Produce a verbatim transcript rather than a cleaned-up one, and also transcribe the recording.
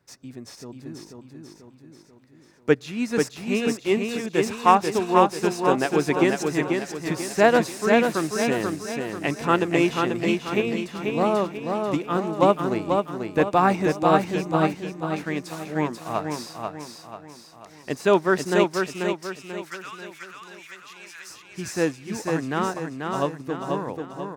even still do. But Jesus, but Jesus came, came into this into hostile this world system that was against him to set us free from sin and condemnation. He came to love the unlovely, that by his love he might transform us. And so verse nineteen, he says, you are not of the world,